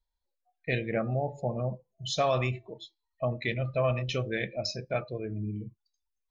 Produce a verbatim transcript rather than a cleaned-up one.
El gramófono usaba discos, aunque no estaban hechos de acetato de vinilo.